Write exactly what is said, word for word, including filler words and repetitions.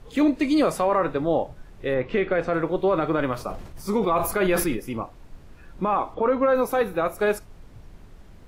基本的には触られても、えー、警戒されることはなくなりました。すごく扱いやすいです、今。まあ、これぐらいのサイズで扱いやす